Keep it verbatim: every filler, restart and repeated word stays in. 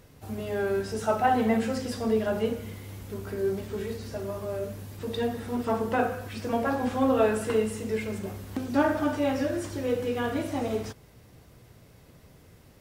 Mais euh, ce ne sera pas les mêmes choses qui seront dégradées. Donc euh, il faut juste savoir, il euh, faut bien confondre, enfin faut pas, justement pas confondre euh, ces, ces deux choses-là. Dans le protéasome, ce qui va être dégradé, ça va être